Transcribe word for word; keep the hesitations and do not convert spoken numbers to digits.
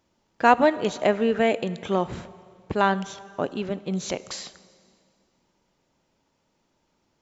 Carbon is everywhere in cloth, plants, or even insects.